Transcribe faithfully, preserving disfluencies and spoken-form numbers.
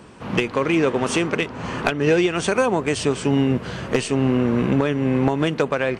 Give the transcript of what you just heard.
De corrido, como siempre, al mediodía nos cerramos, que eso es un, es un buen momento para el